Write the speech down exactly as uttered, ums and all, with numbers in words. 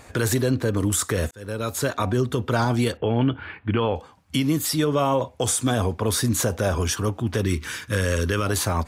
prezidentem Ruské federace a byl to právě on, kdo inicioval osmého prosince téhož roku, tedy devadesát